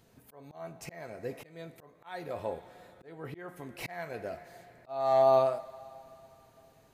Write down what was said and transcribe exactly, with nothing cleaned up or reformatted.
from Montana. They came in from Idaho. They were here from Canada. Uh,